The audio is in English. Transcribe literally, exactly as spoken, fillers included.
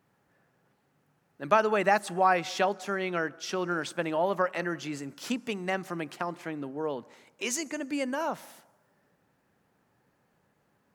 And by the way, that's why sheltering our children or spending all of our energies in keeping them from encountering the world isn't going to be enough.